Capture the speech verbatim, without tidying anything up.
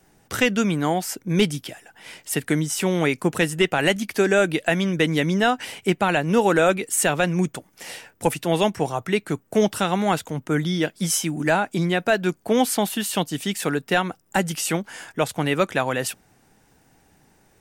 prédominance médicale. Cette commission est coprésidée par l'addictologue Amine Benyamina et par la neurologue Servan Mouton. Profitons-en pour rappeler que, contrairement à ce qu'on peut lire ici ou là, il n'y a pas de consensus scientifique sur le terme addiction lorsqu'on évoque la relation